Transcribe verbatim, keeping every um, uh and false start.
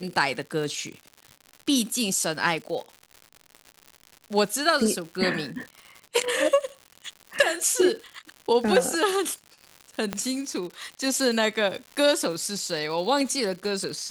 代的歌曲，毕竟深爱过。我知道这首歌名，但是我不是很、嗯、很清楚，就是那个歌手是谁，我忘记了歌手是